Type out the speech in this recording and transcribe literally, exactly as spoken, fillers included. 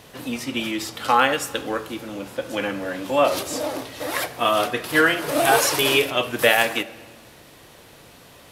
Easy to use ties that work even with when I'm wearing gloves. Uh, the carrying capacity of the bag, it,